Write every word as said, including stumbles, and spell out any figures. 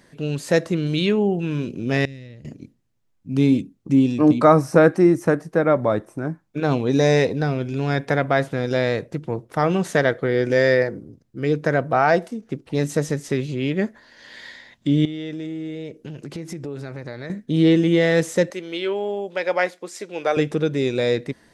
com sete mil é, de, de, Um de- carro sete sete terabytes, né? Não, ele é. Não, ele não é terabyte, não. Ele é. Tipo, falando sério, a coisa, ele é meio terabyte, tipo quinhentos e sessenta e seis gigas. E ele. quinhentos e doze, na verdade, né? E ele é sete mil megabytes por segundo, a leitura dele. É tipo.